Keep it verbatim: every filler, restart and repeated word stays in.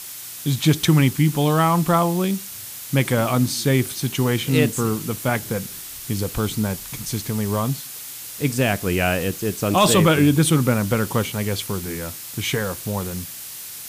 There's just too many people around, probably. Make an unsafe situation it's, for the fact that he's a person that consistently runs. Exactly, yeah. It's it's unsafe. Also, better, this would have been a better question, I guess, for the uh, the sheriff more than